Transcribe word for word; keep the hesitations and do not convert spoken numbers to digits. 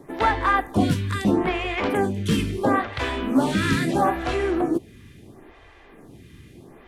What I thought I'd never keep my mind off you.